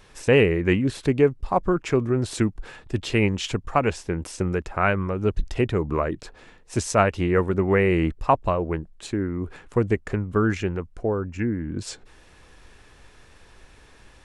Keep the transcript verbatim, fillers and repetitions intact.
say they used to give pauper children soup to change to Protestants in the time of the potato blight. Society over the way Papa went to for the conversion of poor Jews.